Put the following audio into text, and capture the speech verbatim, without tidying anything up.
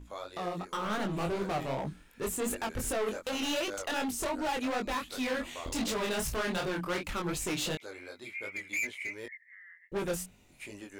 of On a Mother Level. This is episode eighty-eight, and I'm so glad you are back here to join us for another great conversation with us